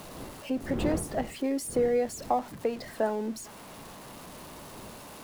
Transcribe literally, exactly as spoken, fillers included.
He produced a few serious offbeat films.